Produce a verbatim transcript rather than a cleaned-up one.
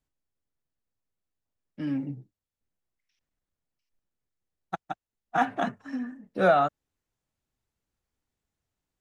嗯，对啊，